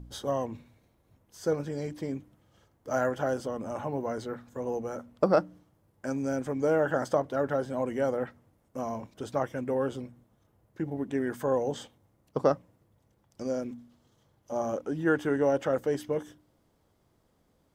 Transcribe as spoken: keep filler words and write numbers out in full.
um, seventeen, eighteen, I advertised on uh, HomeAdvisor for a little bit. Okay. And then from there, I kind of stopped advertising altogether, um, just knocking on doors, and people would give me referrals. Okay. And then uh, a year or two ago, I tried Facebook.